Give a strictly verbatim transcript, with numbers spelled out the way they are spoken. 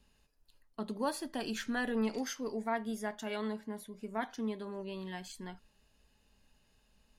"Odgłosy te i szmery nie uszły uwagi zaczajonych nasłuchiwaczy niedomówień leśnych."